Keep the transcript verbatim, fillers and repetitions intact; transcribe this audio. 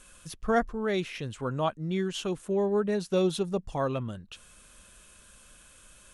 His preparations were not near so forward as those of the Parliament.